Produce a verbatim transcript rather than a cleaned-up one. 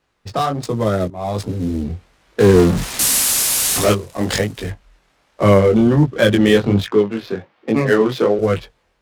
I starten så var jeg meget sådan, øh, vred omkring det. Og nu er det mere sådan en skuffelse, en Mm. øvelse over at